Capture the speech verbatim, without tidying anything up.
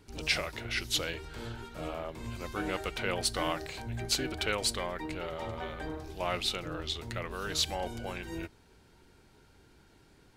a chuck, I should say. Um, and I bring up a tailstock. You can see the tailstock uh, live center is a kind of very small point.